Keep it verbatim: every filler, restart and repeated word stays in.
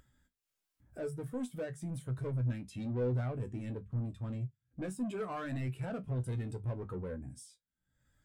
As the first vaccines for COVID nineteen rolled out at the end of twenty twenty, messenger R N A catapulted into public awareness.